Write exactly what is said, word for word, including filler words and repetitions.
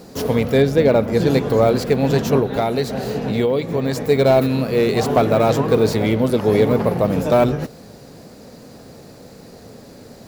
Los comités de garantías electorales que hemos hecho locales y hoy con este gran eh, espaldarazo que recibimos del gobierno departamental.